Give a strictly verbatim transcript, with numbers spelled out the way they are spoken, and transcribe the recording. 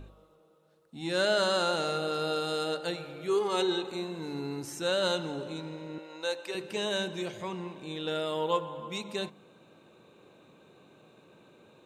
يا أيها الإنسان إنك كادح إلى ربك